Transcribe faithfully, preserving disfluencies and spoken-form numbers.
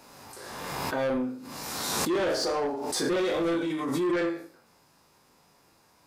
Um, yeah, so today I'm going to be reviewing